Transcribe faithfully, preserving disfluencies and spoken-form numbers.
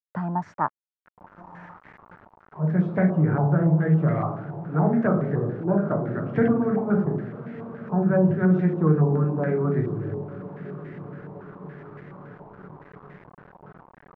伝えました。私たち犯罪被害者は何たこと何たこと一人もおりません。犯罪被害者庁の問題をですね